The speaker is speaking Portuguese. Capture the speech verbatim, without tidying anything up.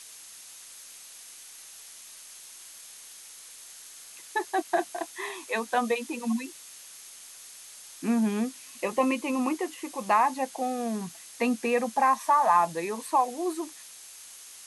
Eu também tenho mui Uhum. Eu também tenho muita dificuldade é com tempero pra salada, eu só uso